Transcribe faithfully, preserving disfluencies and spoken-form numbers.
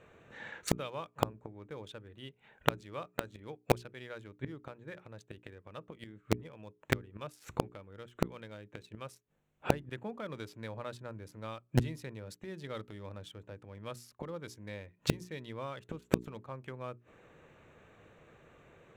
スダは韓国語でおしゃべり、ラジはラジオ、おしゃべりラジオという感じで話していければなというふうに思っております。今回もよろしくお願いいたします。はい。で、今回のですね、お話なんですが、人生にはステージがあるというお話をしたいと思います。これはですね、人生には一つ一つの環境があって、